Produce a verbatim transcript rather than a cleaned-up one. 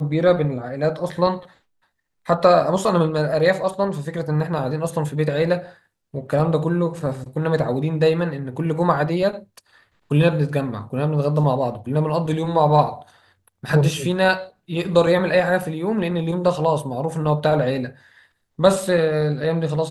كبيره بين العائلات اصلا. حتى بص انا من الارياف اصلا، ففكره ان احنا قاعدين اصلا في بيت عيله والكلام ده كله، ف- فكنا متعودين دايما ان كل جمعه ديت كلنا بنتجمع، كلنا بنتغدى مع بعض، كلنا بنقضي اليوم مع بعض. محدش فينا يقدر يعمل اي حاجه في اليوم، لان اليوم ده خلاص معروف ان هو بتاع العيله. بس آه، الايام دي خلاص